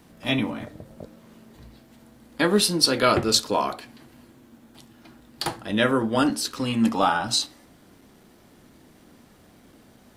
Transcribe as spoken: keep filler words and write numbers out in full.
Anyway, ever since I got this clock, I never once cleaned the glass.